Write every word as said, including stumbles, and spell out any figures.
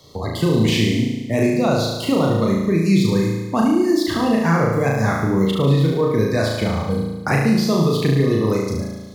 like Killing Machine, and he does kill everybody pretty easily, but he is kind of out of breath afterwards because he's been working a desk job, and I think some of us can really relate to that.